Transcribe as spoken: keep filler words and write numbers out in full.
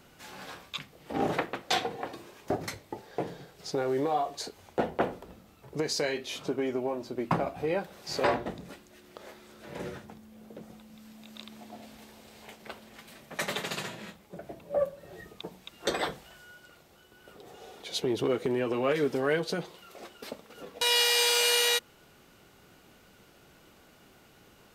So now we marked this edge to be the one to be cut here, so just means working the other way with the router.